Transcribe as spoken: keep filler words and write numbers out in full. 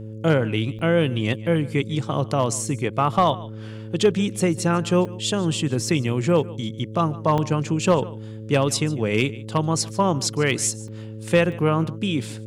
二零二二年二月一号到四月八号。而这批在加州上市的碎牛肉以一磅包装出售，标签为 Thomas Farms Grace Fed Ground Beef